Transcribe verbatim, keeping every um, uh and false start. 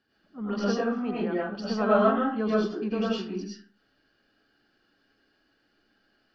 amb la seva família, la seva dona i, els, i dos fills.